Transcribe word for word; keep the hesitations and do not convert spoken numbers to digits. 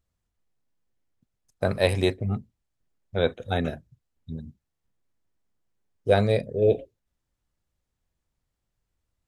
Sen ehliyetin, evet, aynen. Aynen. Yani o